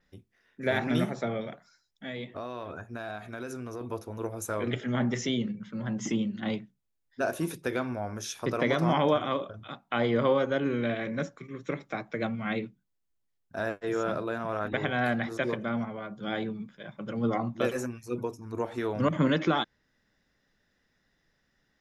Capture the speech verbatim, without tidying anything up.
لا احنا نروح فاهمني؟ سوا بقى. ايوه. اه احنا احنا لازم نظبط ونروح سوا. اللي في المهندسين، في المهندسين ايوه. لا، في في التجمع مش في حضرموت التجمع هو, عنتر. هو ايوه هو ده ال- الناس كلها بتروح بتاع التجمع ايوه. بس ايوه، الله ينور يبقى احنا عليك نحتفل بالظبط. بقى مع بعض بقى يوم في حضرموت عنتر. لازم نظبط ونروح يوم. نروح ونطلع